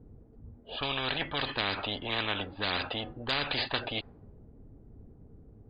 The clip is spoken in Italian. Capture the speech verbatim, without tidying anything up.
Sono riportati e analizzati dati statistici